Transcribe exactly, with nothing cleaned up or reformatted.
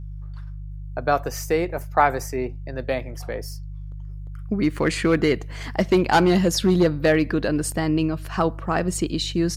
about the state of privacy in the banking space. We for sure did. I think Amir has really a very good understanding of how privacy issues